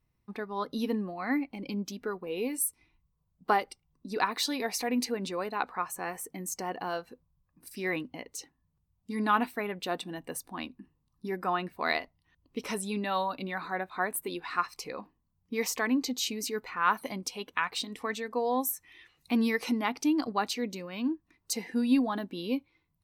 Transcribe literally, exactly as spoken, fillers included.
comfortable even more and in deeper ways, but you actually are starting to enjoy that process instead of fearing it. You're not afraid of judgment at this point. You're going for it because you know in your heart of hearts that you have to. You're starting to choose your path and take action towards your goals, and you're connecting what you're doing to who you want to be